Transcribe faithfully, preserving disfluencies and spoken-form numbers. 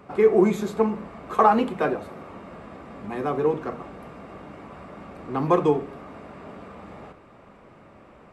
कि वही सिस्टम खड़ा नहीं किया जा सकता। मैं इसका विरोध करना। नंबर दो,